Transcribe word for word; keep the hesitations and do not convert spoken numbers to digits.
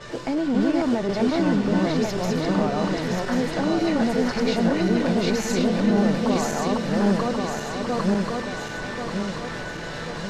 Any real meditation is supposed to God, and it's only a meditation when you can just see more of God, more God, more God.